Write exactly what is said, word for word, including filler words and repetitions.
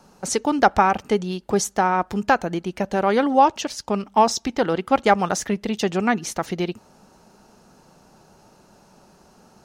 La seconda parte di questa puntata dedicata ai Royal Watchers con ospite, lo ricordiamo, la scrittrice e giornalista Federica